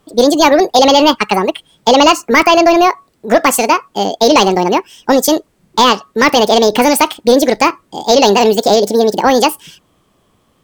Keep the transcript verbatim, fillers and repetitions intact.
Birinci diğer grubun elemelerine hak kazandık. Elemeler Mart aylarında oynanıyor. Grup maçları da e, Eylül aylarında oynanıyor. Onun için eğer Mart ayındaki elemeyi kazanırsak birinci grupta e, Eylül ayında önümüzdeki Eylül iki bin yirmi ikide oynayacağız.